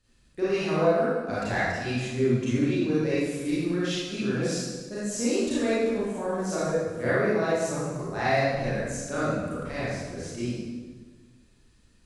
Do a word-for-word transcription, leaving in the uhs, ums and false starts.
Billy, however, attacked each new duty with a feverish eagerness that seemed to make the performance of it very like some glad penance done for past misdeed.